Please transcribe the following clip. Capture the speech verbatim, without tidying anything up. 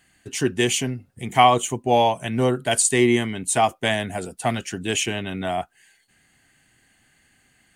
the tradition in college football, and Notre, that stadium in South Bend has a ton of tradition. And uh,